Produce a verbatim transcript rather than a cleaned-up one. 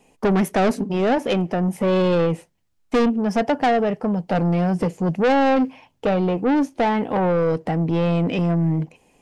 como Estados Unidos. Entonces, sí, nos ha tocado ver como torneos de fútbol que a él le gustan o también em,